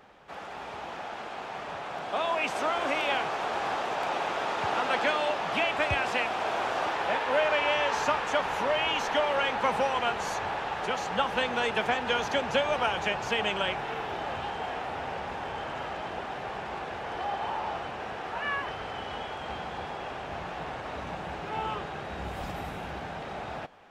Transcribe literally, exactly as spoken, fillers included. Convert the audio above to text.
Oh, he's through here. And the goal gaping at him. It really is such a free-scoring performance. Just nothing the defenders can do about it, seemingly.